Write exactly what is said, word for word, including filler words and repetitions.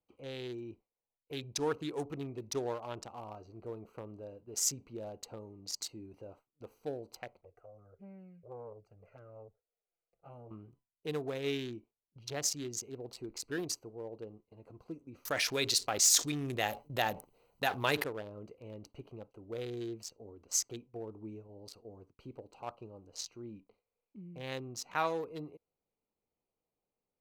a a Dorothy opening the door onto Oz and going from the, the sepia tones to the the full Technicolor mm. world, and how, um, in a way, Jessie is able to experience the world in, in a completely fresh way just by swinging that that that mic around and picking up the waves or the skateboard wheels or the people talking on the street, mm. and how in